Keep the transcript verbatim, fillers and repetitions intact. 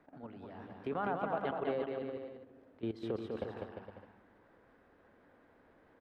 mulia. Di mana tempat yang mulia itu? Di surga.